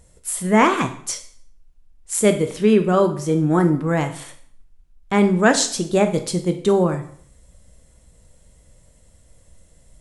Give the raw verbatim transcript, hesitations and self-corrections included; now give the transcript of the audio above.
"That," said the three rogues in one breath, and rushed together to the door.